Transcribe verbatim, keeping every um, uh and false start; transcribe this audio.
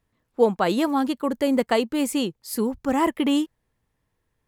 உன் பையன் வாங்கிக் கொடுத்த இந்த கைபேசி சூப்பரா இருக்குடி.